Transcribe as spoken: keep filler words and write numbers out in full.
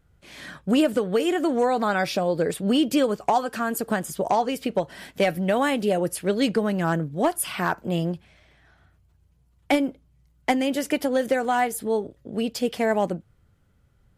We have the weight of the world on our shoulders. We deal with all the consequences. Well, all these people, they have no idea what's really going on, what's happening. And and they just get to live their lives. Well, we take care of all the